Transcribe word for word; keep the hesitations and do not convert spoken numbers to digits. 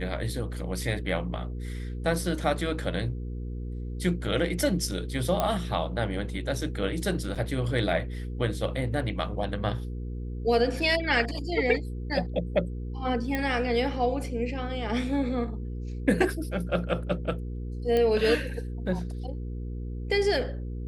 啊，哎，就可我现在比较忙，但是他就可能就隔了一阵子，就说啊好，那没问题。但是隔了一阵子，他就会来问说，哎，那你忙完了吗？我的天呐，这这人是啊，天呐，感觉毫无情商呀！对，我觉得，但是